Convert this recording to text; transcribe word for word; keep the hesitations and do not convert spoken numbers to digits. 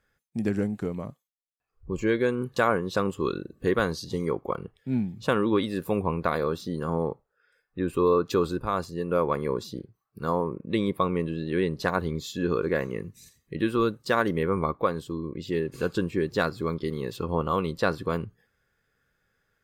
你的人格吗？我觉得跟家人相处的陪伴的时间有关。嗯，像如果一直疯狂打游戏，然后比如说 百分之九十 的时间都在玩游戏，然后另一方面就是有点家庭失和的概念，也就是说家里没办法灌输一些比较正确的价值观给你的时候，然后你价值观